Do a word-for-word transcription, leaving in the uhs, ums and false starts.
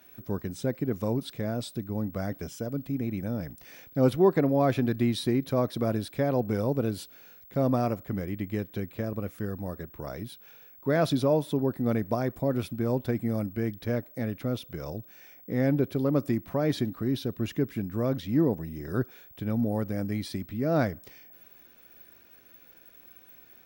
for consecutive votes cast going back to seventeen eighty-nine. Now, his work in Washington, D C talks about his cattle bill that has come out of committee to get uh, cattle at a fair market price. Grassley's also working on a bipartisan bill taking on big tech antitrust bill and uh, to limit the price increase of prescription drugs year over year to no more than the C P I.